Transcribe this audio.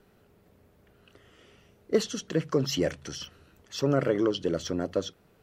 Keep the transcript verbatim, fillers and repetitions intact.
Estos tres conciertos son arreglos de las sonatas